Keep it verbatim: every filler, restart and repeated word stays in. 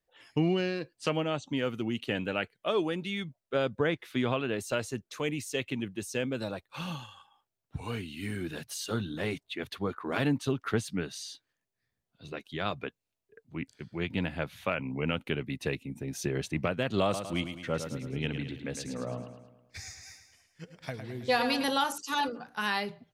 Someone asked me over the weekend, they're like, oh, when do you uh, break for your holiday? So I said twenty-second of December. They're like, oh, boy, you, that's so late. You have to work right until Christmas. I was like, yeah, but we, we're going to have fun. We're not going to be taking things seriously. By that last, last week, week, trust me, we're going to be just messing around. I yeah, I mean, the last time I